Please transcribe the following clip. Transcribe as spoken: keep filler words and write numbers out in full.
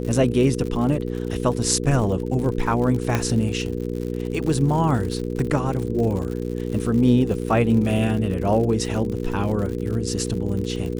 As I gazed upon it, I felt a spell of overpowering fascination. It was Mars, the god of war, and for me, the fighting man, it had always held the power of irresistible enchantment.